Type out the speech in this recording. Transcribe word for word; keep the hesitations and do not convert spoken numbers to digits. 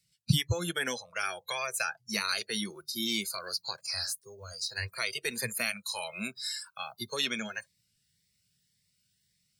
People You May Know ของเราก็จะย้ายไปอยู่ที่ Pharos Podcast ด้วยฉะนั้นใครที่เป็นแฟนๆของเอ่อ People You May Know นะ